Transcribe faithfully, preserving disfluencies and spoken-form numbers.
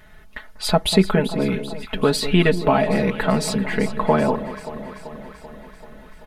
Subsequently, it was heated by a concentric coil.